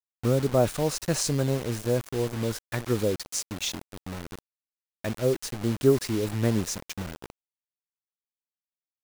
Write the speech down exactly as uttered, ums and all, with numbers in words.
Murder by false testimony is therefore the most aggravated species of murder, and Oates had been guilty of many such murders.